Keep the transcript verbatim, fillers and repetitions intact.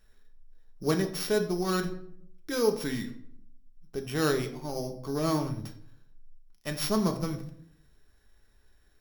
When it said the word guilty, the jury all groaned, and some of them